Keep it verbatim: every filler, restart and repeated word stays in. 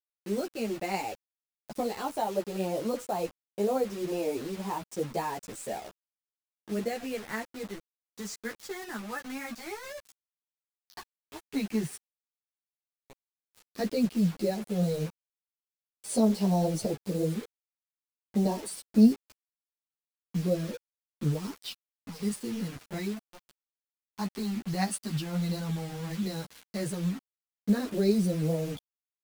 looking back, from the outside looking in, it looks like in order to be married, you have to die to self. Would that be an accurate de- description of what marriage is? I think it's, I think you definitely sometimes have to not speak, but watch, listen, and pray. I think that's the journey that I'm on right now. As I'm not raising rooms,